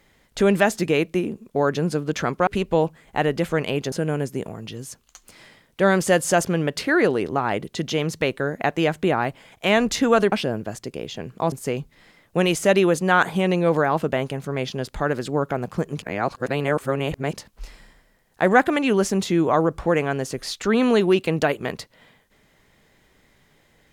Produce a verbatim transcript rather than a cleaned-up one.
to investigate the origins of the Trump people at a different age, also known as the Oranges. Durham said Sussman materially lied to James Baker at the F B I and two other Russia investigation. Also, when he said he was not handing over Alpha Bank information as part of his work on the Clinton case. I recommend you listen to our reporting on this extremely weak indictment